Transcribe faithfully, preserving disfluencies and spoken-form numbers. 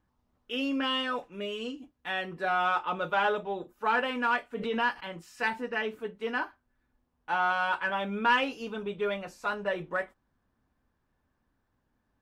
email me, and uh, I'm available Friday night for dinner and Saturday for dinner. Uh, and I may even be doing a Sunday breakfast.